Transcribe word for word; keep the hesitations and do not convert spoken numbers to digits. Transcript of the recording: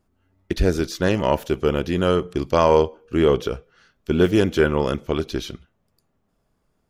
It has its name after Bernardino Bilbao Rioja, Bolivian general and politician.